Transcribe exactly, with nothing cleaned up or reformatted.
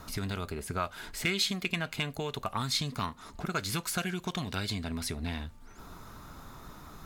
必要になるわけですが、精神的な健康とか安心感、これが持続されることも大事になりますよね。